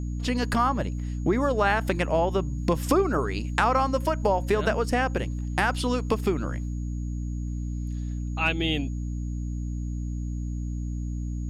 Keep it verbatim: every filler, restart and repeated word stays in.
watching a comedy. We were laughing at all the buffoonery out on the football field yeah. that was happening. Absolute buffoonery. I mean,